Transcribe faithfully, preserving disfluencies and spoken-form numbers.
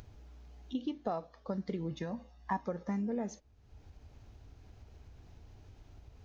Iggy Pop contribuyó aportando las